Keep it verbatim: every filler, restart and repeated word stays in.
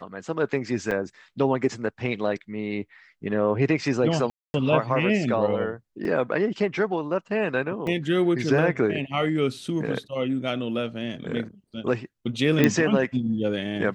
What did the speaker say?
Um, and some of the things he says, no one gets in the paint like me. You know, he thinks he's like some Harvard hand, scholar. Bro. Yeah, but yeah, you can't dribble with left hand. I know. You can't dribble with exactly. your left hand. How are you a superstar? Yeah. You got no left hand. Yeah. Like, but Jalen Brunson, like, the other hand. Yeah,